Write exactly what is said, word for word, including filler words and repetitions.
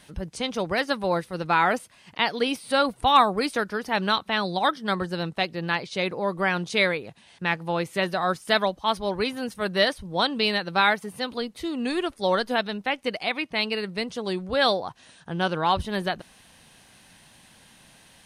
potential reservoirs for the virus. At least so far, researchers have not found large numbers of infected nightshade or ground cherry. McAvoy says there are several possible reasons for this, one being that the virus is simply too new to Florida to have infected everything it eventually will. Another option is that the